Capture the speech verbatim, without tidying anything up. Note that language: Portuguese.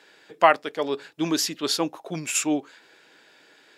Parte daquela, de uma situação que começou